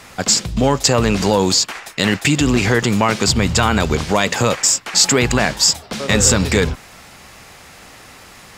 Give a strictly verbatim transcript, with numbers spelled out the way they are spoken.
more telling blows and repeatedly hurting Marcos Maidana with right hooks, straight lefts, and some good